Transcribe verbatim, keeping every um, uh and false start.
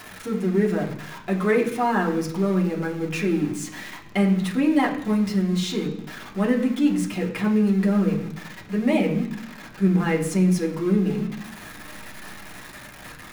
Of the river, a great fire was glowing among the trees, and between that point and the ship, one of the gigs kept coming and going. The men, whom I had seen so gloomy,